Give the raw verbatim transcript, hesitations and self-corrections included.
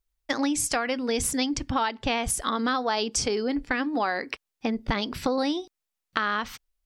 recently started listening to podcasts on my way to and from work, and thankfully, I